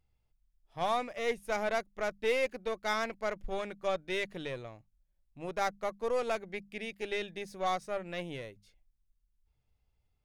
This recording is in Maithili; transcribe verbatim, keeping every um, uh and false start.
हम एहि सहरक प्रत्येक दोकान पर फोन कऽ देख लेलहुँ मुदा ककरो लग बिक्रीक लेल डिशवॉशर नहि अछि।